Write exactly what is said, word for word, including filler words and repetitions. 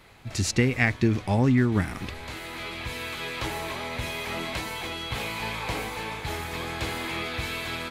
to stay active all year round.